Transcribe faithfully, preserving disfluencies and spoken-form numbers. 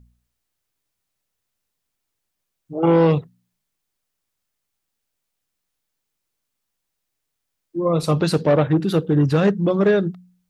Wah, wah, sampai separah itu sampai dijahit Bang Rian.